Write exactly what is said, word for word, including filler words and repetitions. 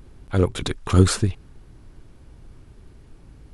I looked at it closely.